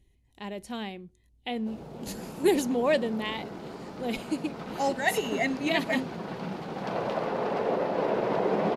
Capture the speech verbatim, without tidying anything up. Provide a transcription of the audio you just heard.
at a time. And there's more than that. Like already. And, you yeah. know, and